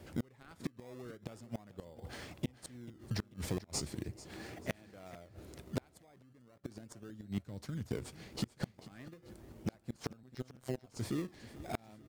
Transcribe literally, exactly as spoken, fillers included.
would have to go where it doesn't want to go, into Dugin philosophy. And uh, that's why Dugin represents a very unique alternative. He's combined that concern with German philosophy um,